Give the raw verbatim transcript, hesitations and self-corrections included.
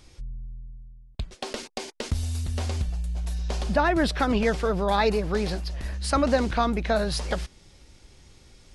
Divers come here for a variety of reasons. Some of them come because they're